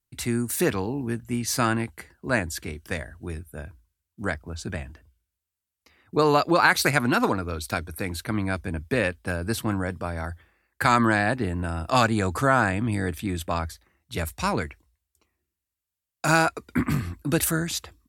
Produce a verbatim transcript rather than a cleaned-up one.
to fiddle with the sonic landscape there with uh, reckless abandon. We'll, uh, we'll actually have another one of those type of things coming up in a bit, uh, this one read by our comrade in uh, audio crime here at Fusebox, Jeff Pollard. Uh, but first,